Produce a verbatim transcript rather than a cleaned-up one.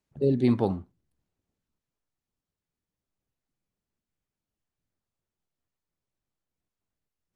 del ping-pong.